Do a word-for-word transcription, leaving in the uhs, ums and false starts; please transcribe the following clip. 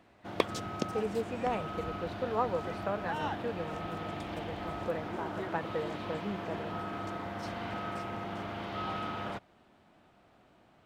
Per i dissidenti di questo luogo, questo organo è più di un monumento, perché ancora è parte della sua vita.